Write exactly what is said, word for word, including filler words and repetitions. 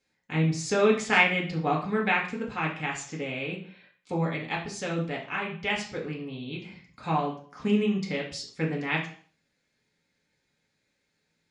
I'm so excited to welcome her back to the podcast today for an episode that I desperately need called Cleaning Tips for the Natural